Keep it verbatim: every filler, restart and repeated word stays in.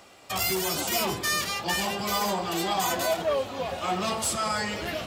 Abdul Wasil of Opera on a ride alongside